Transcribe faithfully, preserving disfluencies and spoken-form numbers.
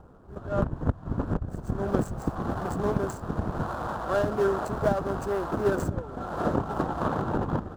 uh, Miss Loomis, Miss Loomis, brand new two thousand ten Kia Soul.